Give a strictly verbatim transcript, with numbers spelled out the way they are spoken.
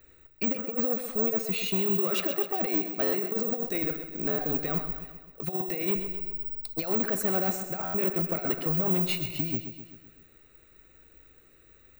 E depois eu fui assistindo, acho que eu até parei, mas depois eu voltei, né, com o tempo, voltei, e a única cena da, da primeira temporada que eu realmente ri